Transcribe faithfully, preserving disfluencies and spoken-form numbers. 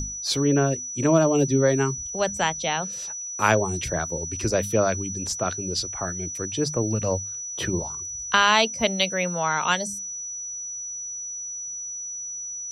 Serena, you know what I want to do right now? What's that, Joe? I want to travel because I feel like we've been stuck in this apartment for just a little too long. I couldn't agree more. Honestly.